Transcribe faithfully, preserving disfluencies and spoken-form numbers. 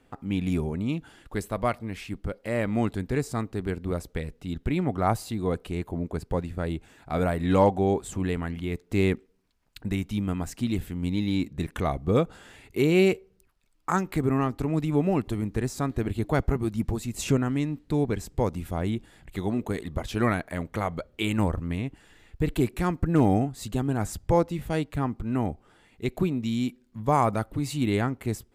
milioni. Questa partnership è molto interessante per due aspetti. Il primo classico è che comunque Spotify avrà il logo sulle magliette dei team maschili e femminili del club, e anche per un altro motivo molto più interessante, perché qua è proprio di posizionamento per Spotify, perché comunque il Barcellona è un club enorme, perché Camp Nou si chiamerà Spotify Camp Nou, e quindi va ad acquisire anche